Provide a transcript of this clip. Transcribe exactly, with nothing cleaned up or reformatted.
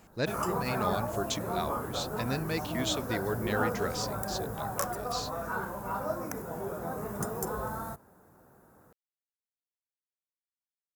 Let it remain on for two hours, and then make use of the ordinary dressing, said Doctor Gus.